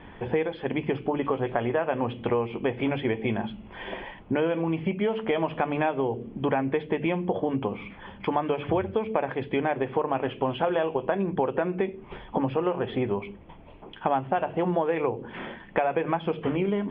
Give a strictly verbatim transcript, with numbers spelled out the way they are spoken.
ofrecer servicios públicos de calidad a nuestros vecinos y vecinas. Nueve municipios que hemos caminado durante este tiempo juntos, sumando esfuerzos para gestionar de forma responsable algo tan importante como son los residuos. Avanzar hacia un modelo cada vez más sostenible